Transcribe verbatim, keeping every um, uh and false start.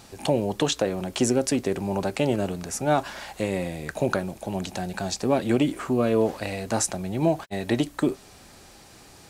トーンを落としたような傷がついているものだけになるんですが、えー、今回のこのギターに関してはより風合いを出すためにもレリック